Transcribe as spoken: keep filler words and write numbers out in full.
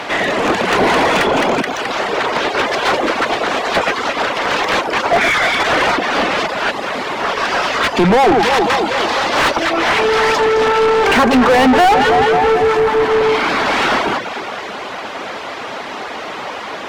Move. Captain Granville?